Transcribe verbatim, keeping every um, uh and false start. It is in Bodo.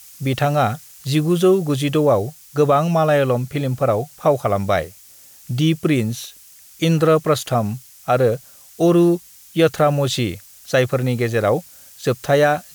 बिथाङा जिगुजौ गुजिद' आव गोबां मालायालम फिल्मफोराव फाव खालामबाय: दि प्रिन्स, इन्द्रप्रस्थम आरो ओरू यथ्रामोझी, जायफोरनि गेजेराव जोबथाया